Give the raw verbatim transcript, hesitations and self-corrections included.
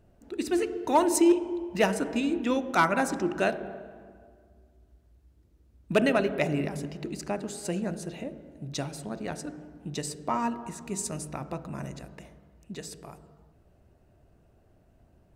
तो इसमें से कौन सी रियासत थी जो कांगड़ा से टूटकर बनने वाली पहली रियासत थी? तो इसका जो सही आंसर है जासुआ रियासत। जसपाल इसके संस्थापक माने जाते हैं, जसपाल।